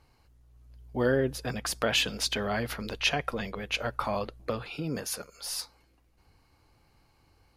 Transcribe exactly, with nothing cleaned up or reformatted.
Words and expressions derived from the Czech language are called bohemisms.